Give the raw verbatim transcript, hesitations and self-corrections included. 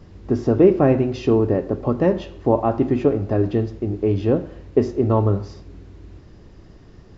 The survey findings show that the potential for artificial intelligence in Asia is enormous.